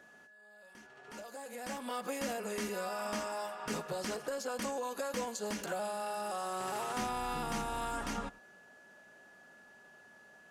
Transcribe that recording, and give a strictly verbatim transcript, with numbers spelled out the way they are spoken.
Lo que quieras más pídelo y ya. Yo pa' hacerte se tuvo que concentrar.